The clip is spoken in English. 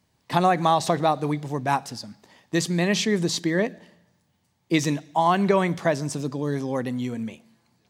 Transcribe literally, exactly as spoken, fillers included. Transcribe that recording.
Kind of like Miles talked about the week before baptism. This ministry of the Spirit is an ongoing presence of the glory of the Lord in you and me.